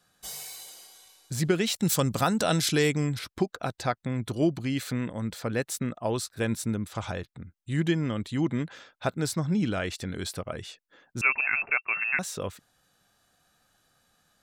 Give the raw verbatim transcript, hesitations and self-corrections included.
Sie berichten von Brandanschlägen, Spuckattacken, Drohbriefen und verletzten ausgrenzendem Verhalten. Jüdinnen und Juden hatten es noch nie leicht in Österreich. Auf